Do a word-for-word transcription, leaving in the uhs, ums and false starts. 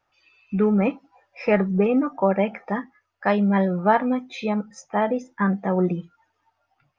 Dume Herbeno korekta kaj malvarma ĉiam staris antaŭ li.